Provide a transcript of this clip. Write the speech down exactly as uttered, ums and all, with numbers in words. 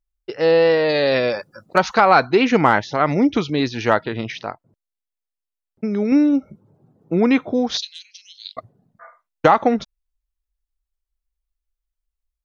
é, para ficar lá desde março, há muitos meses já que a gente tá, em um único já com